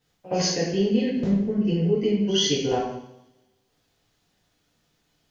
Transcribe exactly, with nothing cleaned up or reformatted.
Els que tinguin un contingut impossible.